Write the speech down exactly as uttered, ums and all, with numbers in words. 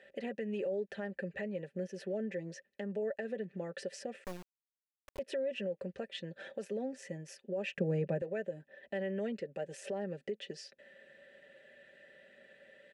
It had been the old-time companion of Missus Wanderings, and bore evident marks of suffering. Its original complexion was long since washed away by the weather, and anointed by the slime of ditches.